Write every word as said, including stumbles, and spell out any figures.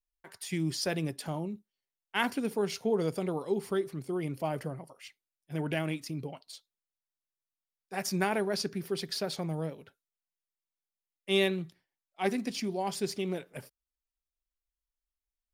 to setting a tone. After the first quarter, the Thunder were zero for eight from three and five turnovers, and they were down eighteen points. That's not a recipe for success on the road. And I think that you lost this game at